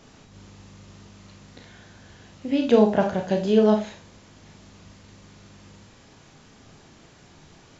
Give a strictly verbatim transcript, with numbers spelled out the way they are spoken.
видео про крокодилов